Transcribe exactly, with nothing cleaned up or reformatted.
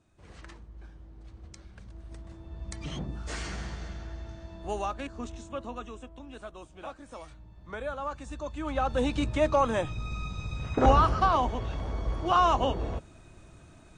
वो वाकई खुशकिस्मत होगा जो उसे तुम जैसा दोस्त मिला। आखिरी सवाल, मेरे अलावा किसी को क्यों याद नहीं कि के कौन है? वाह वाह